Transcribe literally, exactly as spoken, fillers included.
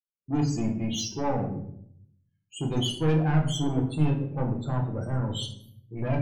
with thee, be strong. So they spread Absalom a tent upon the top of the house, and